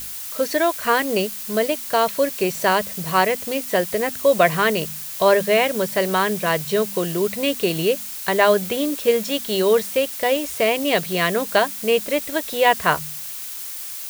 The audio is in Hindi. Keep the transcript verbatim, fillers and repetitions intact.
खुसरो खान ने मलिक काफ़ूर के साथ भारत में सल्तनत को बढ़ाने और गैर मुसलमान राज्यों को लूटने के लिए अलाउद्दीन खिलजी की ओर से कई सैन्य अभियानों का नेतृत्व किया था।